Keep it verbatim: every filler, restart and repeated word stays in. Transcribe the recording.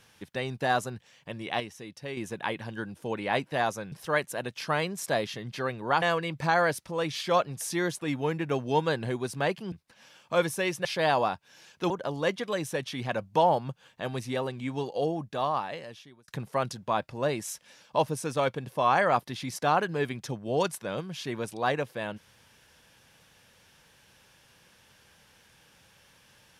fifteen thousand, and the A C T is at eight hundred forty-eight thousand. Threats at a train station during rush hour in Paris. Police shot and seriously wounded a woman who was making overseas shower. The woman allegedly said she had a bomb and was yelling, "You will all die," as she was confronted by police. Officers opened fire after she started moving towards them. She was later found